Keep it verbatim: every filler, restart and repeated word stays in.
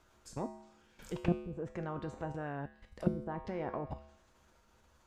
Ne? Ich glaube, das ist genau das, was er, und das sagt er ja auch,